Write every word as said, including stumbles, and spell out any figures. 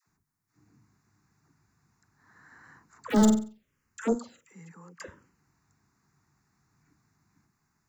Включить вперед.